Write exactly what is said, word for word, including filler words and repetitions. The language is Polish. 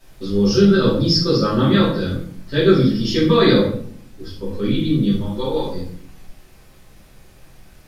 Złożymy ognisko za namiotem. Tego wilki się boją. Uspokoili mnie mongołowie.